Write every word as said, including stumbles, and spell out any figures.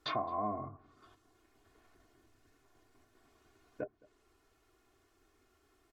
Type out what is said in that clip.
塔。